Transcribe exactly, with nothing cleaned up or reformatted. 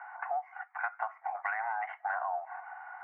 TuS tritt das Problem nicht mehr auf.